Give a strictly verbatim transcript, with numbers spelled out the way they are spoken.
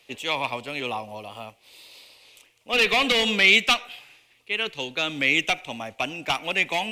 主學校校長要鬧我啦嚇！我哋講到美德，基督徒嘅美德同埋品格，我哋講